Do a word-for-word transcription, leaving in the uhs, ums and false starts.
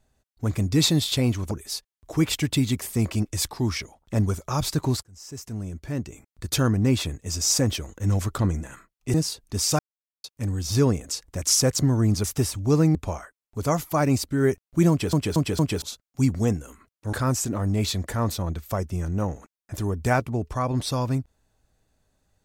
When conditions change with notice, quick strategic thinking is crucial. And with obstacles consistently impending, determination is essential in overcoming them. It's decisiveness and resilience that sets Marines of this willing apart. With our fighting spirit, we don't just, don't just, don't just, don't just, we win them. We're constant our nation counts on to fight the unknown. And through adaptable problem solving,